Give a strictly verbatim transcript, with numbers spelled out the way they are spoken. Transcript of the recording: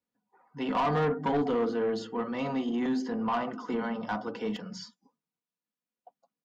The armoured bulldozers were mainly used in mine clearing applications.